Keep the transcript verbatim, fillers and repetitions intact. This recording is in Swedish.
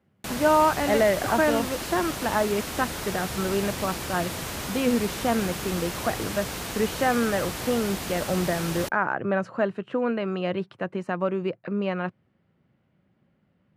Ja, eller, eller självkänsla alltså... är ju exakt det där som du var inne på, att där, det är hur du känner kring dig själv. Hur du känner och tänker om den du är. Medan självförtroende är mer riktat till så här, vad du menar att